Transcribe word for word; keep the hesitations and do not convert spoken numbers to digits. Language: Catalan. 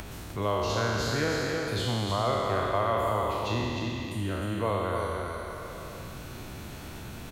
L'ausència és un mal que apaga focs i aviva el gra.